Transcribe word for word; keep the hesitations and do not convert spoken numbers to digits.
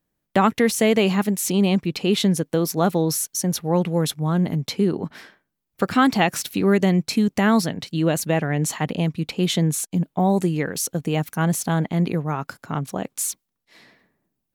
Doctors say they haven't seen amputations at those levels since World Wars One and Two. For context, fewer than two thousand U S veterans had amputations in all the years of the Afghanistan and Iraq conflicts.